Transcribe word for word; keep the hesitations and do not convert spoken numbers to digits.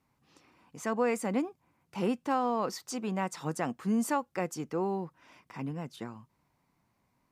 서버에서는 데이터 수집이나 저장, 분석까지도 가능하죠.